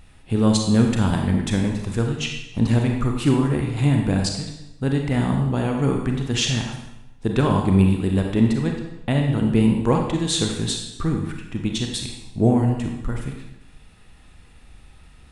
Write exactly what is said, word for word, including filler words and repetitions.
He lost no time in returning to the village, and having procured a hand-basket, let it down by a rope into the shaft. The dog immediately leapt into it, and on being brought to the surface, proved to be Gypsy, worn to perfect